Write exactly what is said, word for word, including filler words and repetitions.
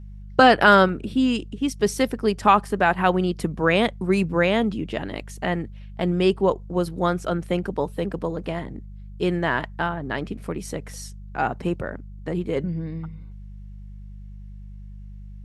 But um, he he specifically talks about how we need to brand rebrand eugenics and and make what was once unthinkable thinkable again in that uh, nineteen forty-six uh, paper that he did. Mm-hmm.